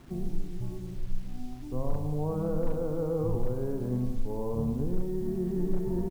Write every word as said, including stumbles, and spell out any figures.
Somewhere waiting for me.